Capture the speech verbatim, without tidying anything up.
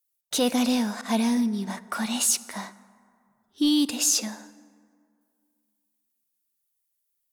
汚れを払うにはこれしかいいでしょう。